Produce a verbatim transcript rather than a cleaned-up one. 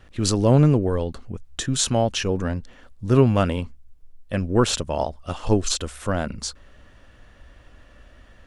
He was alone in the world with two small children, little money, and worst of all, a host of friends.